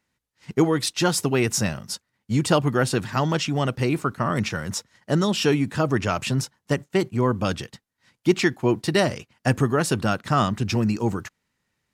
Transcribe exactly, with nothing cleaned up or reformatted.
It works just the way it sounds. You tell Progressive how much you want to pay for car insurance, and they'll show you coverage options that fit your budget. Get your quote today at Progressive dot com to join the over